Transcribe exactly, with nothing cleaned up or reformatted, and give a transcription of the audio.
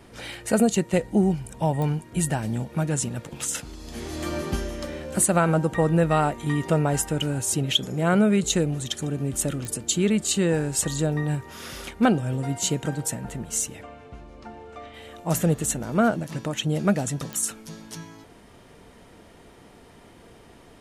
Saznaćete u ovom izdanju magazina Puls. A sa vama do podneva i ton majstor Siniša Damjanović, muzička urednica Ružica Ćirić, Srđan Manojlović je producent emisije. Ostanite sa nama, dakle počinje magazin Puls.